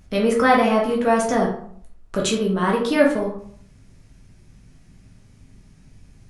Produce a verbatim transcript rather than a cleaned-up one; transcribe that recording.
Mammy's glad to have you dressed up, but you be mighty careful.